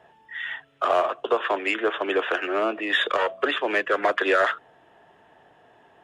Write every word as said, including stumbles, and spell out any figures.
a toda a família, a família Fernandes, a, principalmente a matriarca